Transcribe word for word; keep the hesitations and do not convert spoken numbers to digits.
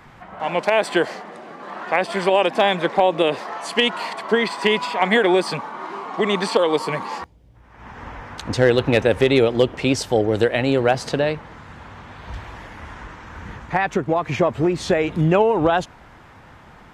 I'm a pastor. Pastors a lot of times are called to speak, to preach, to teach. I'm here to listen. We need to start listening. And Terry, looking at that video, it looked peaceful. Were there any arrests today? Patrick, Waukesha police say no arrests.